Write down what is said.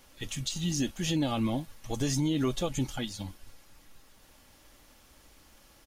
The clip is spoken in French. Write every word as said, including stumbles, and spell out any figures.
est utilisé plus généralement pour désigner l'auteur d'une trahison.